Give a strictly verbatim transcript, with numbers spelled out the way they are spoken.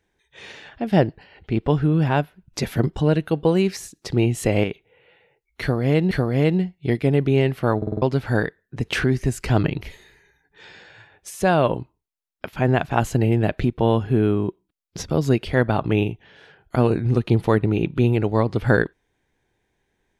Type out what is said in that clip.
I've had people who have different political beliefs to me say, Corinne, Corinne, you're going to be in for a world of hurt. The truth is coming. So I find that fascinating that people who supposedly care about me are looking forward to me being in a world of hurt.